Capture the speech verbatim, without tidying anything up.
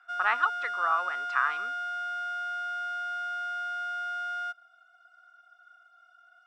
but I hope to grow in time.